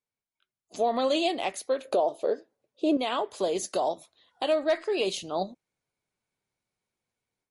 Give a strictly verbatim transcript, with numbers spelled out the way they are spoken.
Formerly an expert golfer, he now plays golf at a recreational